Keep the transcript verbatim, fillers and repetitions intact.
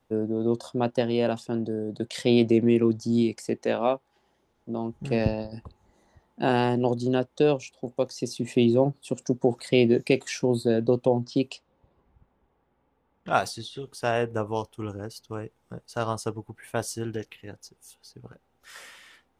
de, d'autres matériels afin de, de créer des mélodies, et cetera. Donc, mmh. euh, un ordinateur, je ne trouve pas que c'est suffisant, surtout pour créer de, quelque chose d'authentique. Ah, c'est sûr que ça aide d'avoir tout le reste, ouais. Ouais. Ça rend ça beaucoup plus facile d'être créatif, c'est vrai.